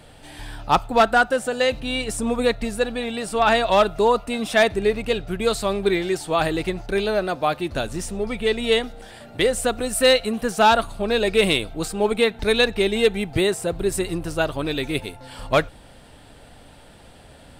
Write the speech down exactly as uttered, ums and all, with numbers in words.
आपको बताते चले कि इस मूवी का टीजर भी रिलीज हुआ है और दो तीन शायद लिरिकल वीडियो सॉन्ग भी रिलीज हुआ है, लेकिन ट्रेलर आना बाकी था। जिस मूवी के लिए बेसब्री से इंतजार होने लगे हैं, उस मूवी के ट्रेलर के लिए भी बेसब्री से इंतजार होने लगे हैं। और